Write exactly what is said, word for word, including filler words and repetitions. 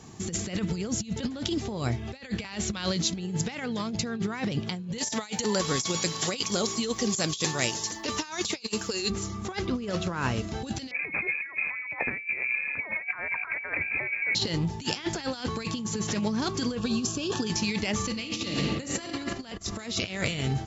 The set of wheels you've been looking for. Better gas mileage means better long-term driving, and this ride delivers with a great low fuel consumption rate. The powertrain includes front-wheel drive with an The anti-lock braking system will help deliver you safely to your destination. The sunroof lets fresh air in.